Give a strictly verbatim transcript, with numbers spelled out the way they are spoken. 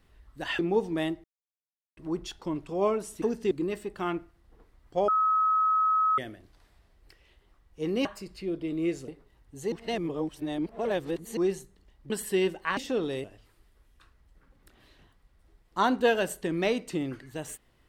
the movement which controls significant power in Yemen. In attitude in Israel, they with massive actually underestimating the